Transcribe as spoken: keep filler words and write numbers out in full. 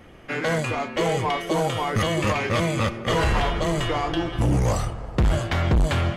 Essa toma, toma, toma, toma, toma, toma,